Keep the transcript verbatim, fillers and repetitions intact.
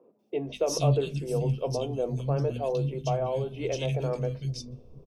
In some other fields, among them climatology, biology and economics.